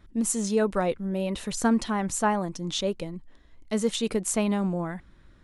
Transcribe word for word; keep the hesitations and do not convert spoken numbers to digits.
Missus Yeobright remained for some time silent and shaken, as if she could say no more.